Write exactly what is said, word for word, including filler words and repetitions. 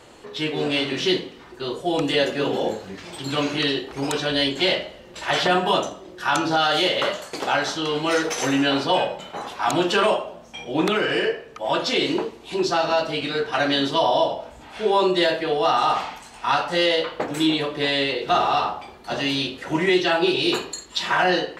제공해 주신 그 호음대학교 김동필 교무처장님께 다시 한번 감사의 말씀을 올리면서 아무쪼록 오늘 멋진 행사가 되기를 바라면서 호원대학교와 아태문인협회가 아주 이 교류회장이 잘